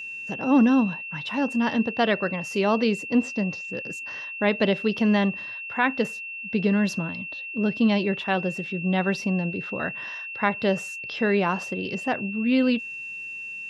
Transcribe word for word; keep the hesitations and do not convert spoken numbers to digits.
said, oh no, my child's not empathetic. We're going to see all these instances, right? But if we can then practice beginner's mind, looking at your child as if you've never seen them before, practice curiosity. Is that really